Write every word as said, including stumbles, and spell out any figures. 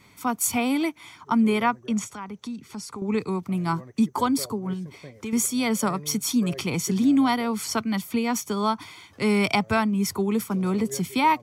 for at tale om netop en strategi for skoleåbninger i grundskolen. Det vil sige altså op til tiende klasse. Lige nu er det jo sådan, at flere steder øh, er børnene i skole fra nul til fjerde